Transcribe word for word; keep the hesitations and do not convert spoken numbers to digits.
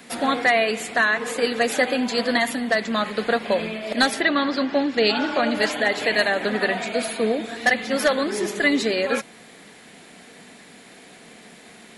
Com hotéis, táxi, ele vai ser atendido nessa unidade móvel do Procon. Nós firmamos um convênio com a Universidade Federal do Rio Grande do Sul para que os alunos estrangeiros